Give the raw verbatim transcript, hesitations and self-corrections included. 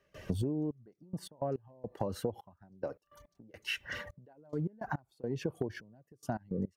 منظور به این سوالها پاسخ خواهم داد. یک، دلایل افزایش خشونت صهیونیستی